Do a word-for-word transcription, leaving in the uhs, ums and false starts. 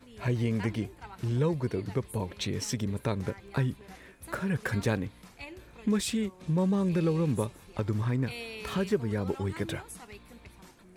ꯍꯌꯦꯡꯗꯒꯤ ꯂꯧꯒꯗꯧꯔꯤꯕ ꯄꯥꯎ-ꯆꯦ ꯑꯁꯤꯒꯤ ꯃꯇꯥꯡꯗ ꯑꯩ ꯈꯔ ꯈꯟꯖꯥꯟꯅꯩ꯫ ꯃꯁꯤ ꯃꯃꯥꯡꯗ ꯂꯧꯔꯝꯕ ꯑꯗꯨꯝꯍꯥꯏꯅ ꯊꯥꯖꯕ ꯌꯥꯕ ꯑꯣꯏꯒꯗ꯭ꯔꯥ?